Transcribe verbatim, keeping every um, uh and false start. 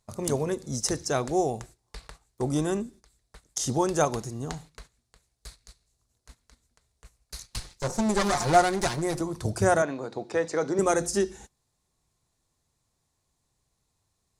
그럼 요거는 이체자고 여기는 기본자거든요. 자, 승리점을 알라라는 게 아니에요. 결국 독해하라는 거예요. 독해. 제가 눈이 말했듯이